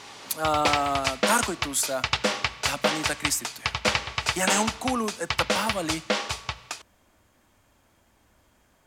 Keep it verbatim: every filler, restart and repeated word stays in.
äh, tarkoitus tahapa niitä kristittyjä. Ja ne on kuullut, että Paavali